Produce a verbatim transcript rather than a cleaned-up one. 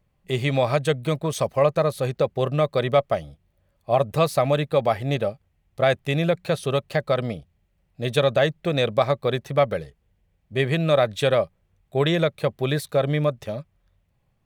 ଏହି ମହାଯଜ୍ଞକୁ ସଫଳତାର ସହିତ ପୂର୍ଣ୍ଣ କରିବା ପାଇଁ ଅର୍ଦ୍ଧସାମରିକ ବାହିନୀର ପ୍ରାୟ ତିନି ଲକ୍ଷ ସୁରକ୍ଷା କର୍ମୀ ନିଜର ଦାୟିତ୍ୱ ନିର୍ବାହ କରିଥିବାବେଳେ ବିଭିନ୍ନ ରାଜ୍ୟର କୋଡ଼ିଏ ଲକ୍ଷ ପୁଲିସ କର୍ମୀ ମଧ୍ୟ